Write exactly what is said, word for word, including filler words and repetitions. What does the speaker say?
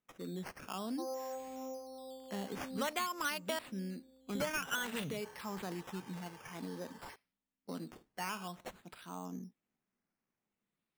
Misstrauen äh, ist Wissen und Stellkausalitäten haben keinen Sinn. Und darauf zu vertrauen,